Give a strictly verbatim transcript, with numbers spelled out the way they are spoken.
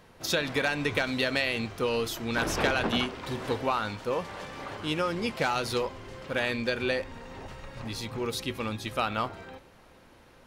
C'è il grande cambiamento su una scala di tutto quanto. In ogni caso, prenderle di sicuro schifo non ci fa, no?